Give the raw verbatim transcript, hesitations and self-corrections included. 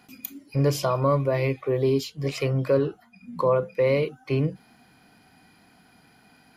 In the summer, Vahid released the single "Golpe Din".